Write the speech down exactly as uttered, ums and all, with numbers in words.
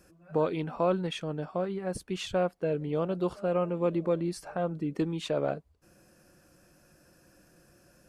با این حال نشانه‌هایی از پیشرفت در میان دختران والیبالیست هم دیده می‌شود.